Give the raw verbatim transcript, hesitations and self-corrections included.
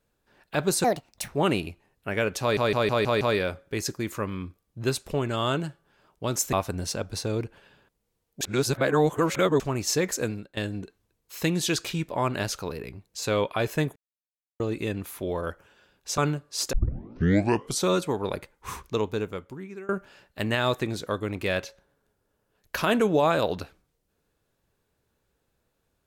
Episode twenty, and I got to tell you, tell you, tell you, tell you, tell you, basically from this point on, once the off in this episode, twenty-six, and and things just keep on escalating. So I think we're really in for fun stuff. Episodes where we're like a little bit of a breather, and now things are going to get kind of wild.